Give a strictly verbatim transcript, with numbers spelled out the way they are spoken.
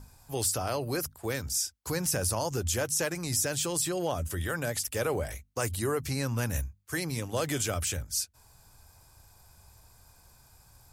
style with Quince. Quince has all the jet-setting essentials you'll want for your next getaway, like European linen, premium luggage options.